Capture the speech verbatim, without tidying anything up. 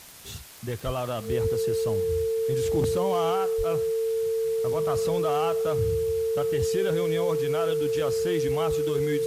Declaro aberta a sessão. Em discussão a ata, a votação da ata da terceira reunião ordinária do dia seis de março de dois mil e dezenove.